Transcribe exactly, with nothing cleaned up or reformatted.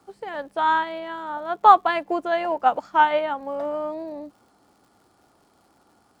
กูเสียใจอ่ะแล้วต่อไปกูจะอยู่กับใครอ่ะมึง